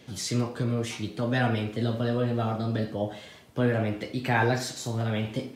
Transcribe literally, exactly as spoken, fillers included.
bellissimo che mi è uscito, veramente lo volevo levare da un bel po'. Poi veramente i Kallax sono veramente